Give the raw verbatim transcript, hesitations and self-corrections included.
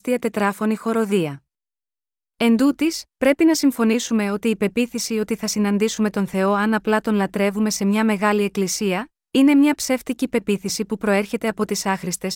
τετράφωνη χοροδία. Εν τούτοις, πρέπει να συμφωνήσουμε ότι η πεποίθηση ότι θα συναντήσουμε τον Θεό αν απλά τον λατρεύουμε σε μια μεγάλη εκκλησία, είναι μια ψεύτικη πεποίθηση που προέρχεται από τις άχρηστες,